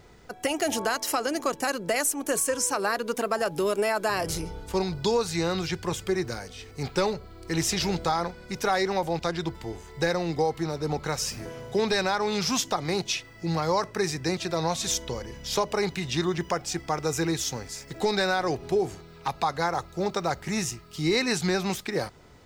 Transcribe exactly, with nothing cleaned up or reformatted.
Tem candidato falando em cortar o décimo terceiro salário do trabalhador, né, Haddad? Foram doze anos de prosperidade. Então, eles se juntaram e traíram a vontade do povo. Deram um golpe na democracia. Condenaram injustamente o maior presidente da nossa história, só para impedi-lo de participar das eleições. E condenaram o povo a pagar a conta da crise que eles mesmos criaram.